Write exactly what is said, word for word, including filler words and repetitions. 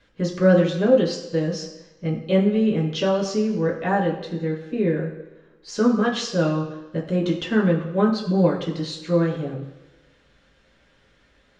His brothers noticed this, and envy and jealousy were added to their fear, so much so that they determined once more to destroy him.